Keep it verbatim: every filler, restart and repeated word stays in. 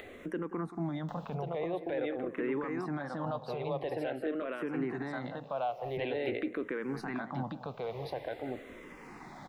No conozco muy bien porque nunca he ido, pero como te digo, a mí se me hace una opción interesante para salir de lo típico que vemos acá, como